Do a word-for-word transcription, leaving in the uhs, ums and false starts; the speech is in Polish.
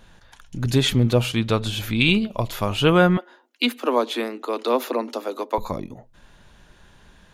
Gdyśmy doszli do drzwi, otworzyłem i wprowadziłem go do frontowego pokoju.